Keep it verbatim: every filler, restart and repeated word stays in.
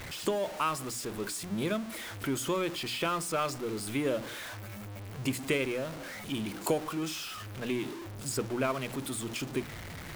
що аз да се вакцинирам, при условие, че шанса аз да развия дифтерия или коклюш, нали, заболявания, които звучат